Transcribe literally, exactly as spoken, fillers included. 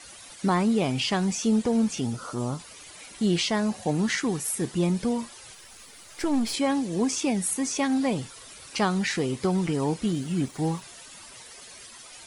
满眼伤心东景和，一山红树四边多。众轩无限思乡泪，漳水东流碧玉波。